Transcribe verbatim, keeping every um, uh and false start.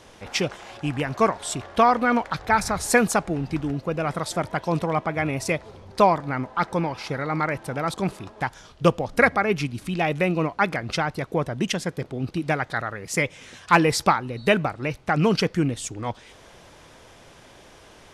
I biancorossi tornano a casa senza punti dunque dalla trasferta contro la Paganese. Tornano a conoscere l'amarezza della sconfitta dopo tre pareggi di fila e vengono agganciati a quota diciassette punti dalla Carrarese. Alle spalle del Barletta non c'è più nessuno.